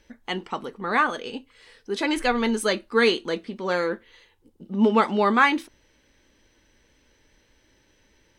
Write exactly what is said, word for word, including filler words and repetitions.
and public morality. So the Chinese government is like, great, like people are more, more mindful.